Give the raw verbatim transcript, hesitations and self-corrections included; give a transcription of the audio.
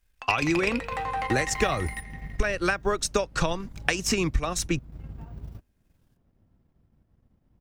Are you in? Let's go. Play at ladbrokes dot com, eighteen plus. Be